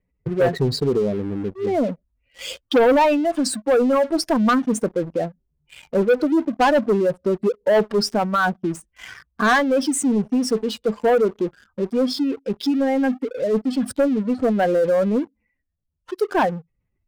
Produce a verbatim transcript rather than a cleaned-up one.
Εντάξει, στο περιβάλλον. Ναι. Και όλα είναι, θα σου πω, είναι όπως τα μάθεις τα παιδιά. Εγώ το βλέπω πάρα πολύ αυτό, ότι όπως τα μάθεις. Αν έχει συνηθίσει ότι έχει το χώρο του, ότι έχει εκείνο ένα, ότι έχει αυτόν τον δίχτυο να λερώνει, θα το κάνει.